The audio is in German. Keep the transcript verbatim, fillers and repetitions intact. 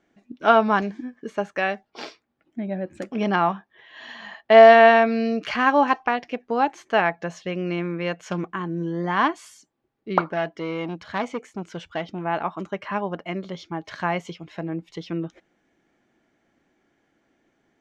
Oh Mann, ist das geil. Mega witzig. Genau. Ähm, Caro hat bald Geburtstag, deswegen nehmen wir zum Anlass, über den dreißigsten zu sprechen, weil auch unsere Caro wird endlich mal dreißig und vernünftig und